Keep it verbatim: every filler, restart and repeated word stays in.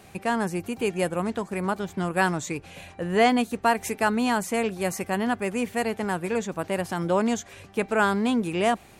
Αναζητείται η διαδρομή των χρημάτων στην οργάνωση. Δεν έχει υπάρξει καμία ασέλγεια σε κανένα παιδί, φέρεται να δήλωσε ο πατέρας Αντώνιος και προανήγγειλε